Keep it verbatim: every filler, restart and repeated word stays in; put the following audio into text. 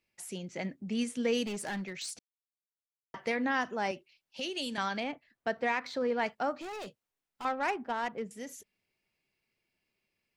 scenes, and these ladies understand. They're not like hating on it, but they're actually like, okay, all right, God, is this